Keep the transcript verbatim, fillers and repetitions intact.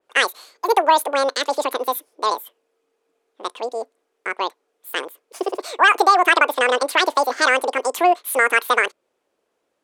Eyes. Isn't it the worst when after three short sentences, there it is. That creepy, awkward silence. Well, today we'll talk about this phenomenon and try to face it head on to become a true small talk savant.